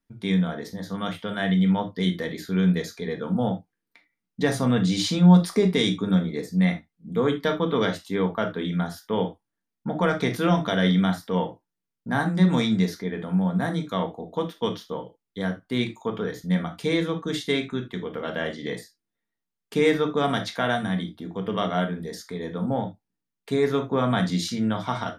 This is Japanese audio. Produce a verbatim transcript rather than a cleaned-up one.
っていうのはですね、その人なりに持っていたりするんですけれども、じゃあその自信をつけていくのにですね、どういったことが必要かと言いますと、もうこれは結論から言いますと、何でもいいんですけれども、何かをこうコツコツとやっていくことですね。まあ、継続していくっていうことが大事です。継続はまあ力なりっていう言葉があるんですけれども、継続はまあ自信の母